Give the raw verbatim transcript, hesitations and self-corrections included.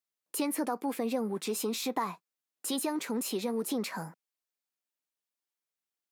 监测到部分任务执行失败，即将重启任务进程。